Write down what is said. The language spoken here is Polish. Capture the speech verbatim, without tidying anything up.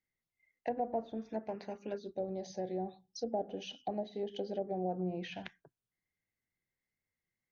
Ewa, patrząc na pantofle zupełnie serio: — Zobaczysz, one się jeszcze zrobią ładniejsze.